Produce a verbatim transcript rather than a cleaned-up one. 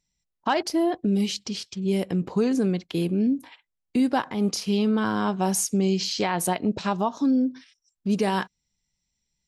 Heute möchte ich dir Impulse mitgeben über ein Thema, was mich ja seit ein paar Wochen wieder